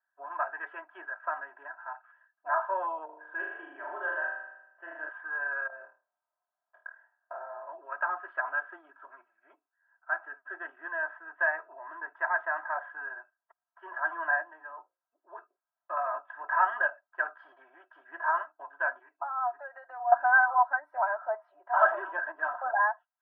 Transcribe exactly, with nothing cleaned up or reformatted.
我们把这个先记着放在一边哈。然后水底游的呢，这个是呃我当时想的是一种鱼，而且这个鱼呢是在我们的家乡，它是经常用来那个呃煮汤的，叫鲫鱼鲫鱼汤，我不知道你啊，对对对，我很我很喜欢喝鲫鱼汤，哦，你很喜欢喝。后来